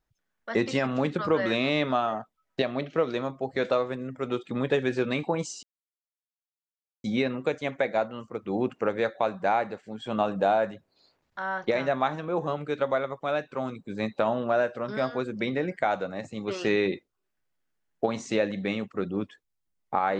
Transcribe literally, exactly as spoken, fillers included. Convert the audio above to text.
Mas Eu que tinha tipo de muito problema? problema, tinha muito problema porque eu tava vendendo um produto que muitas vezes eu nem conhecia, nunca tinha pegado no produto para ver a qualidade, a funcionalidade. Ah, E ainda tá. mais no meu ramo que eu trabalhava com eletrônicos. Então, o eletrônico é uma Hum, coisa bem delicada, né? Sem sim. você conhecer ali bem o produto.